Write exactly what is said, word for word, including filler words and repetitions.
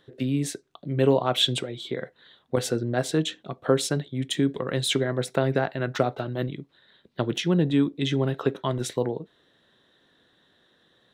these middle options right here, where it says message, a person, YouTube, or Instagram, or something like that, and a drop-down menu. Now what you want to do is you want to click on this little